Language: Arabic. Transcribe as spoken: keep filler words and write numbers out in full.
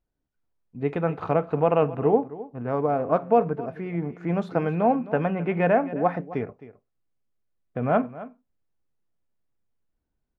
دي كده انت خرجت بره البرو اللي هو بقى الاكبر، بتبقى في في نسخه منهم تمانية جيجا رام و1 تيرا. تمام.